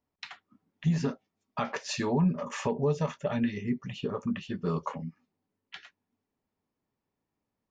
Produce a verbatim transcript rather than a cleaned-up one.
Diese Aktion verursachte eine erhebliche öffentliche Wirkung.